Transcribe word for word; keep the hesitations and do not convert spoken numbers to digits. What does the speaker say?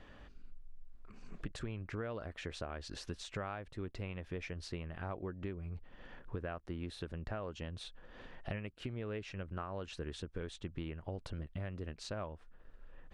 between drill exercises that strive to attain efficiency in outward doing without the use of intelligence, and an accumulation of knowledge that is supposed to be an ultimate end in itself,